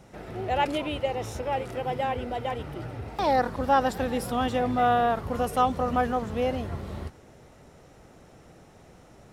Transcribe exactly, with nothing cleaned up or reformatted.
Era a minha vida, era chegar e trabalhar e malhar e tudo. É recordar das tradições, é uma recordação para os mais novos verem.